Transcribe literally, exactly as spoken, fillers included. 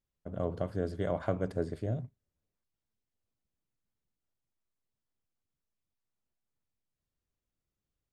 او بتعرفي تعزفيها او حابه تعزفيها؟